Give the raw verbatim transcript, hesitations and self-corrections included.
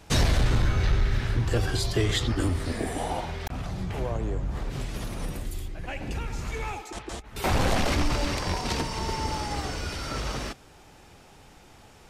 Devastation of war. Who are you? I cast you out!